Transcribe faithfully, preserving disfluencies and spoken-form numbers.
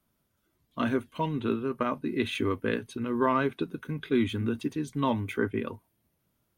I have pondered about the issue a bit and arrived at the conclusion that it is non-trivial.